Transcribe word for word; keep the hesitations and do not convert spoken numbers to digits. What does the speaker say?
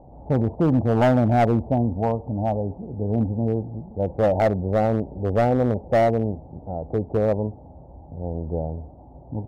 So the students are learning how these things work and how they, they're engineered? That's right, how to design, design them, install them, uh, take care of them, and um,